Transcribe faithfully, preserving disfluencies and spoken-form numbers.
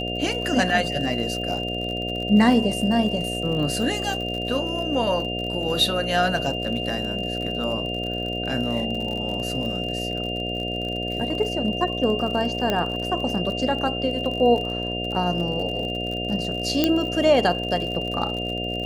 変化がないじゃないですか。ないですないです、うん、それがどうもこう性に合わなかったみたいなんですけど、あのそうなんですよ。あれですよね、さっきお伺いしたら朝子さんどちらかっていうとこうあのなんでしょう、チームプレーだったりとか